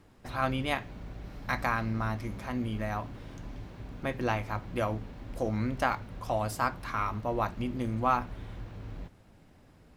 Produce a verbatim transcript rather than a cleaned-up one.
คราวนี้เนี่ยอาการมาถึงขั้นนี้แล้วไม่เป็นไรครับเดี๋ยวผมจะขอซักถามประวัตินิดนึงว่า